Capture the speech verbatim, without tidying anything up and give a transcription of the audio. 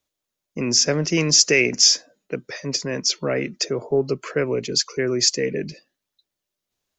In seventeen states, the petent's right to hold the privilege is clearly stated.